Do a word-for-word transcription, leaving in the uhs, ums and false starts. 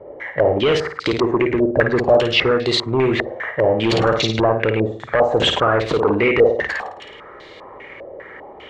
And yes, take the video to thumbs up and share this news. And you are watching Blanco News. Subscribe for the latest